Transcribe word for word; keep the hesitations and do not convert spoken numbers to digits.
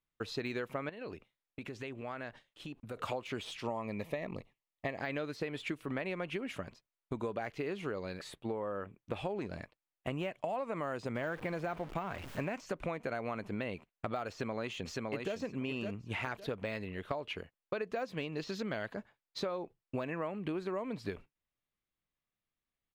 city they're from in Italy, because they want to keep the culture strong in the family. And I know the same is true for many of my Jewish friends who go back to Israel and explore the Holy Land. And yet all of them are as American as apple pie. And that's the point that I wanted to make about assimilation. Assimilation. It doesn't mean it does, you have to abandon your culture, but it does mean this is America. So when in Rome, do as the Romans do.